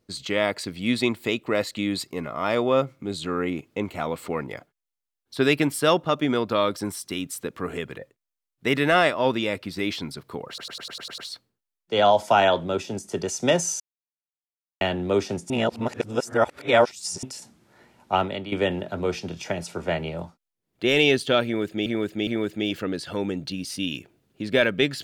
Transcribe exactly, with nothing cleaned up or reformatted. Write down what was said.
jacks of using fake rescues in Iowa, Missouri, and California, so they can sell puppy mill dogs in states that prohibit it. They deny all the accusations, of course. They all filed motions to dismiss and motions to um, and even a motion to transfer venue. Danny is talking with me, with me, with me from his home in D C. He's got a big